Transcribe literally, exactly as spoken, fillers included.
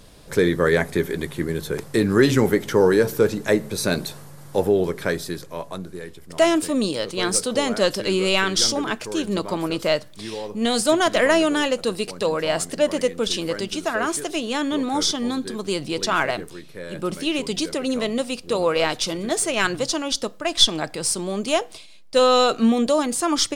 Clearly very active in the community. In regional Victoria, thirty-eight percent of all the cases are under the age of nineteen. Këta janë fëmijët, janë studentët dhe janë shumë aktiv në komunitet. Në zonat rajonale të Victorias, tridhjetë e tetë përqind e të gjitha rasteve janë nën moshën nëntëmbëdhjetë vjeçare. I bërthiri të gjithë të rinjve në Victoria që nëse janë veçanërisht të prekshëm nga kjo sëmundje, të mundohen sa më shpejt